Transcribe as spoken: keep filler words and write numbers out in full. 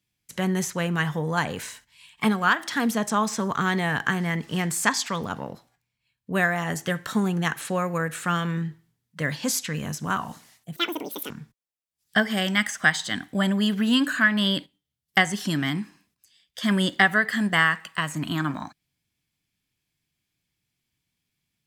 It's been this way my whole life. And a lot of times that's also on a on an ancestral level, whereas they're pulling that forward from their history as well. If that was a belief system. Okay, next question. When we reincarnate as a human, can we ever come back as an animal?